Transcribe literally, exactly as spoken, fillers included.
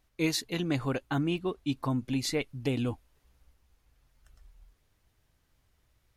Es el mejor amigo y cómplice de Lo.